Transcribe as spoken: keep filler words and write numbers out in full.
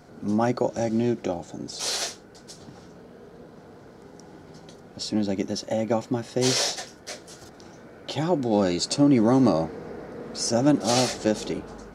Michael Agnew Dolphins. As soon as I get this egg off my face. Cowboys, Tony Romo. seven of fifty.